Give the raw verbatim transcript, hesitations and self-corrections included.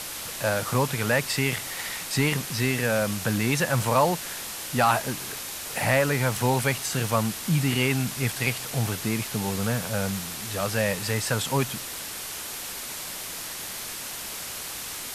uh, grote gelijk, zeer, zeer, zeer uh, belezen. En vooral, ja, heilige voorvechtster van iedereen heeft recht om verdedigd te worden. Hè. Uh, ja, zij, zij is zelfs ooit